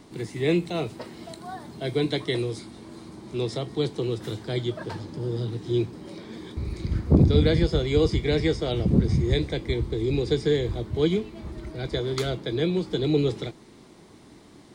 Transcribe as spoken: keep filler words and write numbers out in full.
Presidenta, da cuenta que nos, nos ha puesto nuestra calle por todo aquí. Entonces, gracias a Dios y gracias a la presidenta que pedimos ese apoyo, gracias a Dios ya tenemos, tenemos nuestra